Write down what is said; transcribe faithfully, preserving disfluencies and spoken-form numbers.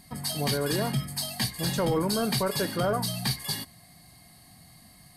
como debería. Mucho volumen, fuerte y claro.